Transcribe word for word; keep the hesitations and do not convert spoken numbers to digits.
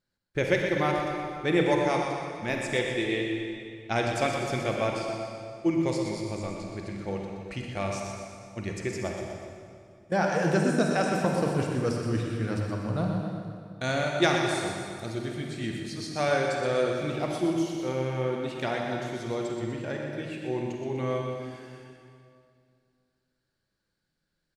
Perfekt gemacht. Wenn ihr Bock habt, manscaped punkt de, erhaltet zwanzig Prozent Rabatt und kostenlosen Versand mit dem Code PETECAST. Und jetzt geht's weiter. Ja, das ist das erste From Software-Spiel, was du durchgespielt hast, oder? Äh, ja, ist so. Also definitiv. Es ist halt, äh, finde ich, absolut äh, nicht geeignet für so Leute wie mich eigentlich. Und ohne